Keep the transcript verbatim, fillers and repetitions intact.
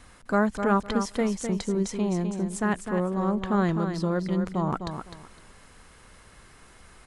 Garth dropped his face into his hands and sat for a long time absorbed in thought.